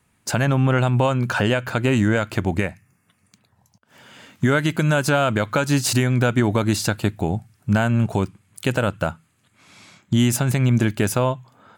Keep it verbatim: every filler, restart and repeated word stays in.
자네 논문을 한번 간략하게 요약해보게. 요약이 끝나자 몇 가지 질의응답이 오가기 시작했고 난 곧 깨달았다. 이 선생님들께서